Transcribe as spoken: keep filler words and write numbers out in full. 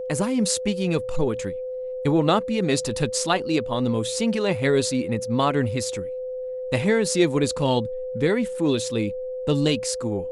As I am speaking of poetry, it will not be amiss to touch slightly upon the most singular heresy in its modern history, the heresy of what is called, very foolishly, the Lake School.